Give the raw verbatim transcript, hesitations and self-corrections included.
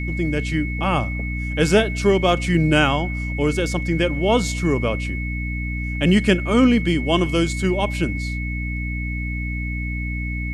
something that you are. Is that true about you now, or is that something that was true about you? And you can only be one of those two options.